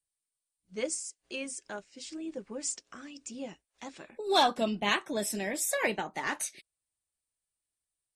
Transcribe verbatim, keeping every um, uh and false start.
This is officially the worst idea ever. Welcome back, listeners. Sorry about that.